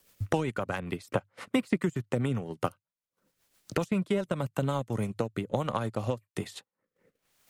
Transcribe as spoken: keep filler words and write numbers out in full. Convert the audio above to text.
Poikabändistä. Miksi kysytte minulta? Tosin kieltämättä naapurin Topi on aika hottis.